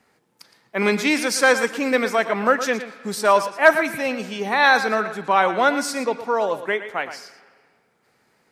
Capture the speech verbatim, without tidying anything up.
And when Jesus says the kingdom is like a merchant who sells everything he has in order to buy one single pearl of great price,